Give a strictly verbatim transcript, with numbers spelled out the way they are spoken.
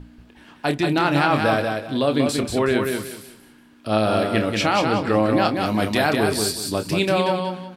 I did, I not, did not have, have that, that loving, loving supportive, supportive uh, you know, uh, childhood, childhood growing, growing up. up. You know, my, my dad, dad was Latino. Latino.